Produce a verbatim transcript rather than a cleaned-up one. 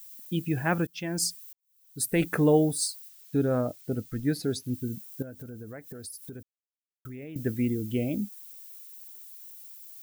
if you have the chance to stay close to the to the producers and to the, to the directors to the, create the video game,